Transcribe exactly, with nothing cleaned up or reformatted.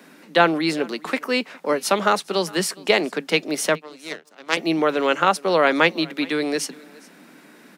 done reasonably quickly, or at some hospitals, this again could take me several years. I might need more than one hospital, or I might need to be doing this